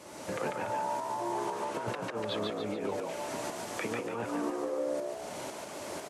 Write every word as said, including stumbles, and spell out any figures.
But I thought that was a really, you know, pick me up.